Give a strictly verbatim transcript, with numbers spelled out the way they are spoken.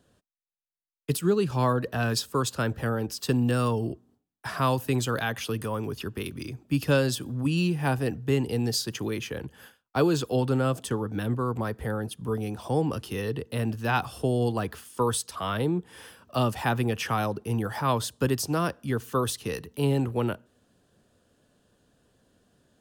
It's really hard as first-time parents to know how things are actually going with your baby because we haven't been in this situation. I was old enough to remember my parents bringing home a kid and that whole like first time of having a child in your house, but it's not your first kid. And when